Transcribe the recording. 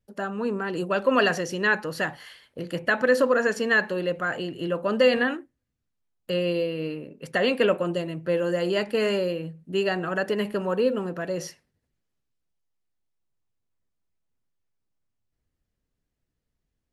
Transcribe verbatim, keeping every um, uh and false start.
Está muy mal, igual como el asesinato, o sea, el que está preso por asesinato y, le, pa- y, y lo condenan, eh, está bien que lo condenen, pero de ahí a que digan, ahora tienes que morir, no me parece.